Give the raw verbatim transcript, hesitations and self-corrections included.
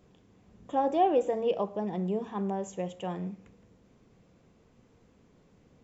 Claudia recently opened a new Hummus Restaurant